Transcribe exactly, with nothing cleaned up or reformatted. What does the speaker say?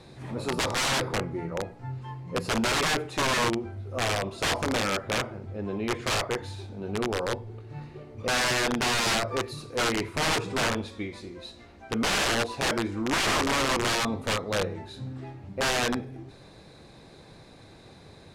This is the harlequin beetle. It's a native to um, South America in the Neotropics, in the New World. And uh, it's a forest-dwelling species. The males have these really, really long front legs. And